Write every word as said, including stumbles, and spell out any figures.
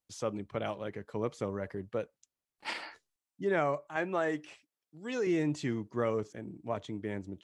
suddenly put out like a Calypso record. But, you know, I'm like really into growth and watching bands